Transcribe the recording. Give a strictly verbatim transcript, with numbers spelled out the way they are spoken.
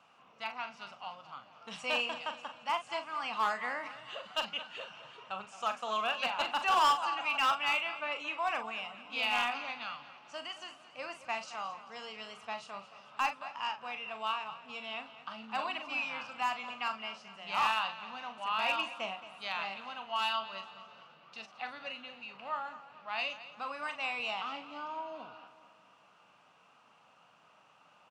That happens to us all the time. See, that's definitely harder. That one sucks a little bit. Yeah, it's still awesome to be nominated, but you want to win. Yeah, you know? yeah, no. So this was, it was special, really, really special. I've uh, waited a while, you know? I know. I went a few years without any nominations at all. Yeah, you went a while. It's a baby steps. Yeah, you went a while with just everybody knew who you were, right? But we weren't there yet. I know.